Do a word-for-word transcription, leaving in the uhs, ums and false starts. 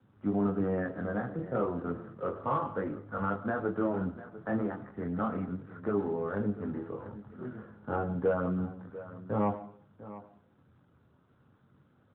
Do you want to be in an episode of, of Heartbeat? And I've never done any acting, not even school or anything before. And, um, you know,